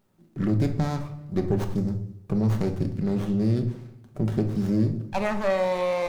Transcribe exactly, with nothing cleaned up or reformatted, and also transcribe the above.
Le départ de Paul Frees, comment ça a été imaginé, concrétisé? Alors, euh,